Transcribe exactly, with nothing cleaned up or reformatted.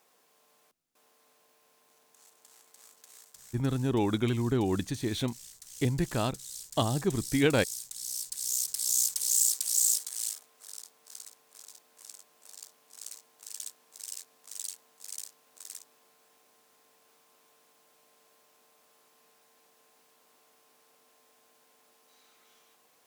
പൊടി നിറഞ്ഞ റോഡുകളിലൂടെ ഓടിച്ച ശേഷം എന്റെ കാർ ആകെ വൃത്തികേടായി.